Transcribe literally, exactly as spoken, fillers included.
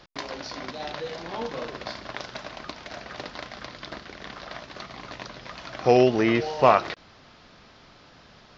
Like some goddamn hobos. Holy fuck.